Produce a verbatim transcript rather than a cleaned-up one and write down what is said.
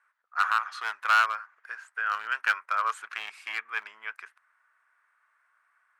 Ah, su entrada. Este, a mí me encantaba s fingir de niño que